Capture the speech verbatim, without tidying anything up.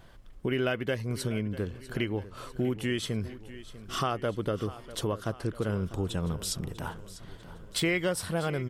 우리 라비다 행성인들 그리고 우주의 신 하다보다도 저와 같을 거라는 보장은 없습니다. 제가 사랑하는